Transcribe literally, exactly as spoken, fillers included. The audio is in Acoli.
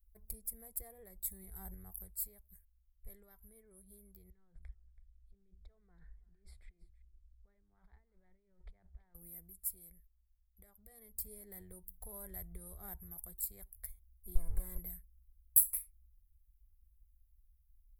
Tic macalo lacung i ot moko cik pi lwak me Ruhindi North i Mitoma District, mwaka alip aryo ki apar wiye abicel, dok bene tye lalup kor lado ot moko cik i Uganda.